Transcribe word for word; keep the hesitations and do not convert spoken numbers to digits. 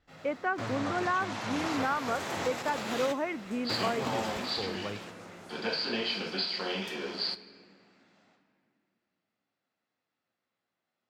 एतय गुंडोलाव झील नामक एकटा धरोहर झील अछि। The destination of this train is